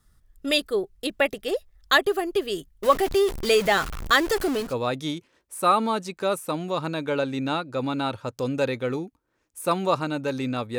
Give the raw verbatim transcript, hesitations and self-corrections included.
మీకు ఇప్పటికే అటువంటివి ఒకటి లేదా అంతకు ಮಿಂಚವಾಗಿ ಸಾಮಾಜಿಕ ಸಂವಹನಗಳಲ್ಲಿನ ಗಮನಾರ್ಹ ತೊಂದರೆಗಳು, ಸಂವಹನದಲ್ಲಿನ